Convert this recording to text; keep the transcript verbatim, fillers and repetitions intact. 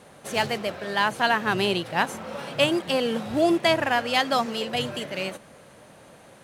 Desde Plaza Las Américas en el Junte Radial dos mil veintitrés.